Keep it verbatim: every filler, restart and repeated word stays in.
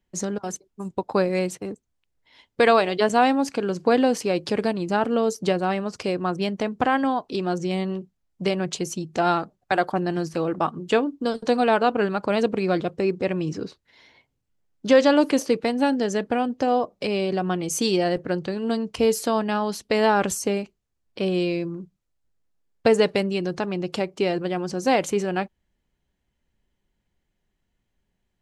Eso lo hacen un poco de veces. Pero bueno, ya sabemos que los vuelos sí hay que organizarlos, ya sabemos que más bien temprano y más bien de nochecita para cuando nos devolvamos. Yo no tengo la verdad problema con eso porque igual ya pedí permisos. Yo ya lo que estoy pensando es de pronto eh, la amanecida, de pronto en, en qué zona hospedarse, eh, pues dependiendo también de qué actividades vayamos a hacer. Si son